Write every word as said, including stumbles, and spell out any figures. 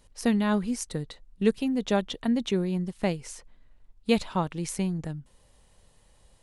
So now he stood, looking the judge and the jury in the face, yet hardly seeing them.